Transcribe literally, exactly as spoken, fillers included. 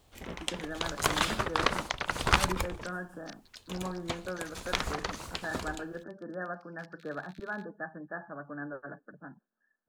Así que se llama la ahorita estamos en un movimiento de doctores que, o sea, cuando yo te quería vacunar, porque así van de casa en casa vacunando a las personas.